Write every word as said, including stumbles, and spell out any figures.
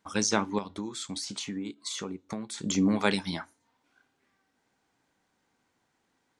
Réservoirs d'eau sont situés sur les pentes du mont Valérien.